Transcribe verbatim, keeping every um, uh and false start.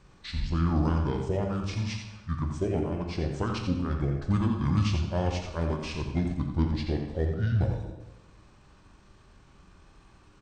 For your round of finances, you can follow Alex on Facebook and on Twitter. There is an ask alex at both good purpose dot com email.